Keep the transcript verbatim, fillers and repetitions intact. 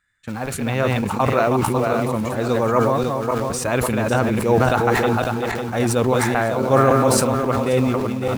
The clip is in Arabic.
عشان عارف ان هي هتكون حر قوي الفتره دي فمش عايز اجربها، بس عارف ان دهب الجو بتاعها حلو، عايز اروح اجرب مرسى مطروح تاني.